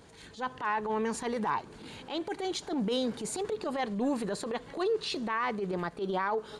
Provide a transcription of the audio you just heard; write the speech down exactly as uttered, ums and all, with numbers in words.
já pagam a mensalidade. É importante também que sempre que houver dúvida sobre a quantidade de material,